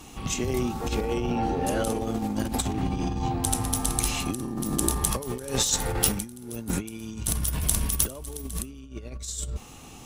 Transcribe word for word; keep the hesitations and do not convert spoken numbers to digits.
J K Elementary, Q Arrest U N V, Double V X